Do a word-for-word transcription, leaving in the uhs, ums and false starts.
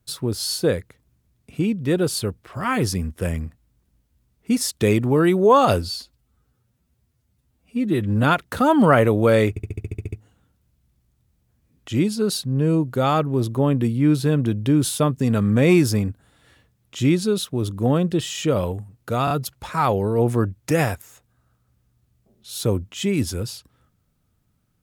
was sick, he did a surprising thing. He stayed where he was. He did not come right away. Jesus knew God was going to use him to do something amazing. Jesus was going to show God's power over death. So Jesus